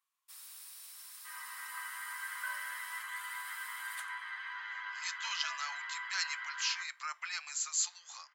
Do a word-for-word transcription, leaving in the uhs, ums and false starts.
Мне тоже на у тебя небольшие проблемы со слухом.